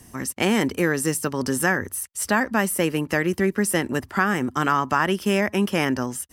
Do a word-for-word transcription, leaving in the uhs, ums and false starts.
and irresistible desserts. Start by saving thirty-three percent with Prime on all body care and candles.